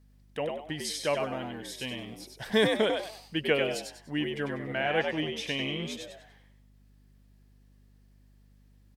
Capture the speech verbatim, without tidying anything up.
don't, don't be stubborn, stubborn on your stance because, because we've dramatically changed